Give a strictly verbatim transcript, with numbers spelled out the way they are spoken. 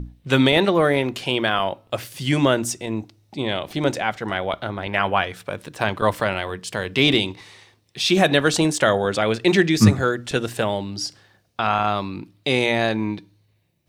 The Mandalorian came out a few months in, you know, a few months after my uh, my now wife, but at the time girlfriend and I were started dating. She had never seen Star Wars. I was introducing mm. her to the films, um, and